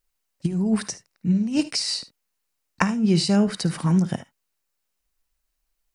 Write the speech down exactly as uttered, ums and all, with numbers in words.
Je hoeft niks aan jezelf te veranderen.